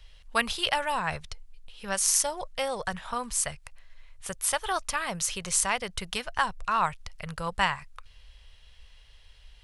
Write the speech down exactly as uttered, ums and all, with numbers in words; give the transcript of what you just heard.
When he arrived, he was so ill and homesick that several times he decided to give up art and go back.